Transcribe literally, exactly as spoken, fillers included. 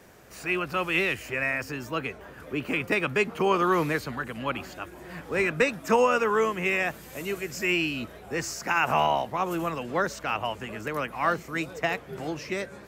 See what's over here, shit asses. Look it. We can take a big tour of the room. There's some Rick and Morty stuff. We take a big tour of the room here, and you can see this Scott Hall. Probably one of the worst Scott Hall figures. They were like R three tech bullshit.